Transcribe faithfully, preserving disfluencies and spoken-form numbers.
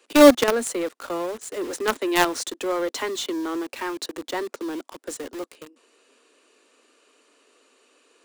Pure jealousy, of course. It was nothing else to draw attention on account of the gentleman opposite looking.